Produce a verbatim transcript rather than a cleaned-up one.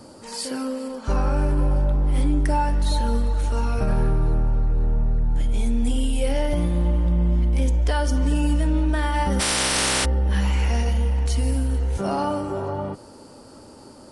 So hard and got so far, but in the end it doesn't even matter. I had to fall.